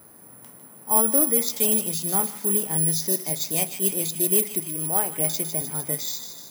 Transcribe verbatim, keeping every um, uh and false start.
Although this strain is not fully understood as yet, it is believed to be more aggressive than others.